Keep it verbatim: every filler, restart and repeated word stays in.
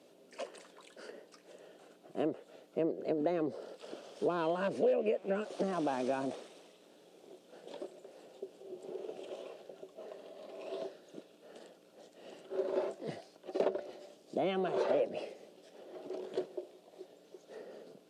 Them, them, them damn wildlife will get drunk now, by God. Damn, that's heavy.